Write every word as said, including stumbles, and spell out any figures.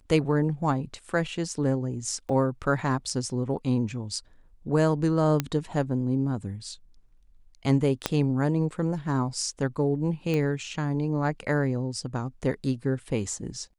They were in white, fresh as lilies, or perhaps as little angels, well beloved of heavenly mothers. And they came running from the house, their golden hair shining like Ariel's about their eager faces.